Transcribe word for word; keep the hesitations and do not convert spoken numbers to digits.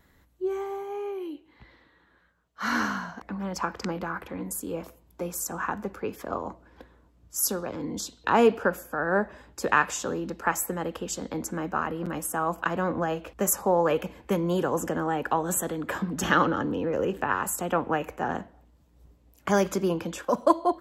Yay! I'm gonna talk to my doctor and see if they still have the pre-fill syringe. I prefer to actually depress the medication into my body myself. I don't like this whole, like, the needle's gonna like all of a sudden come down on me really fast. I don't like the, I like to be in control.